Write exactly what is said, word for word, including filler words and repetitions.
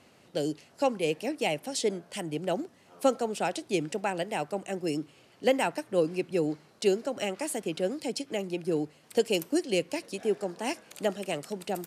tự, không để kéo dài phát sinh thành điểm nóng, phân công rõ trách nhiệm trong ban lãnh đạo công an huyện, lãnh đạo các đội nghiệp vụ, trưởng công an các xã thị trấn theo chức năng nhiệm vụ, thực hiện quyết liệt các chỉ tiêu công tác năm hai nghìn không trăm